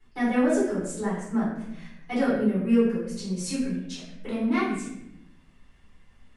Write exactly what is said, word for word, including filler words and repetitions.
Now, there was a ghost last month. I don't mean a real ghost in the supernature, but in a magazine.